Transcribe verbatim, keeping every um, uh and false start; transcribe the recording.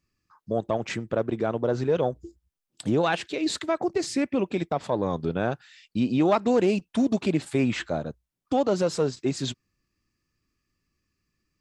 montar um time para brigar no Brasileirão. E eu acho que é isso que vai acontecer pelo que ele tá falando, né? E, e eu adorei tudo que ele fez, cara. Todas essas esses